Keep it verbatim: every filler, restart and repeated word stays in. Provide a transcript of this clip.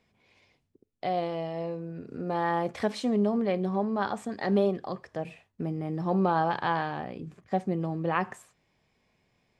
آم، ما تخافش منهم لان هم اصلا امان اكتر من ان هم بقى تخاف منهم، بالعكس.